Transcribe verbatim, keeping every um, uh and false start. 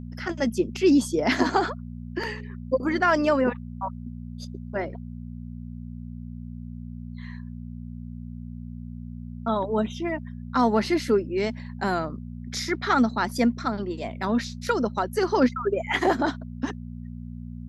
看得紧致一些。我不知道你有没有这种体会？嗯，我是啊，我是属于嗯、呃吃胖的话先胖脸，然后瘦的话最后瘦脸。